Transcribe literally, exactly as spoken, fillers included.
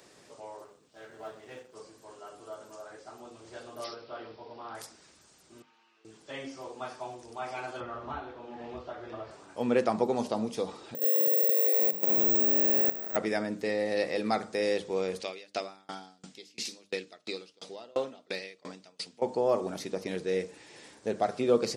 por ser igual directos y por la altura de moda que estamos, no sé si has notado el vestuario un poco más tenso, más con, con más ganas de lo normal, como cómo estás viendo la semana. Hombre, tampoco hemos estado mucho. Eh, rápidamente el martes pues todavía estaban tiesísimos del partido los que jugaron, hablé, comentamos un poco algunas situaciones de, del partido que se